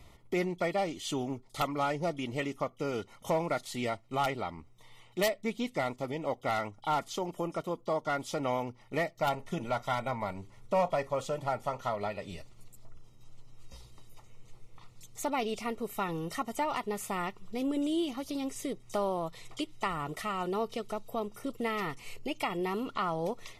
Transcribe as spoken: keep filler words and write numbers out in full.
เป็นไปได้สูงทำลายเรือบินเฮลิคอปเตอร์ของรัสเซียหลายลำและวิกฤตการตะวันออกกลางอาจส่งผลกระทบต่อการสนองและการขึ้นราคาน้ำมันต่อไปขอเชิญท่านฟังข่าวรายละเอียดสบายดีท่านผู้ฟังข้าพเจ้าอัฏนศักดิ์ในมื้อนี้เฮาจะยังสืบต่อติดตามข่าวนอกเกี่ยวกับความคืบหน้าในการนําเอา